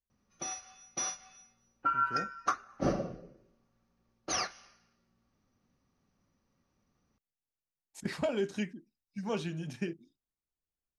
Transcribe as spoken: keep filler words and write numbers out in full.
Ok. C'est quoi le truc? Excuse-moi, j'ai une idée.